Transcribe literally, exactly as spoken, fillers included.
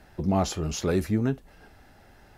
Master and Slave Unit.